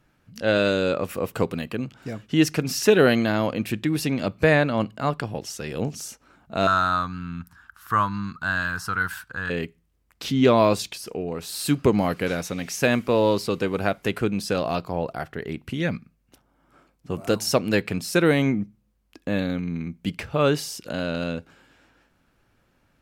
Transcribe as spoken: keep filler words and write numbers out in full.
uh, of, of Copenhagen. Yeah. He is considering now introducing a ban on alcohol sales um, from uh, sort of uh, kiosks or supermarket, as an example. So they would have they couldn't sell alcohol after eight p.m. So wow. That's something they're considering um, because. Uh,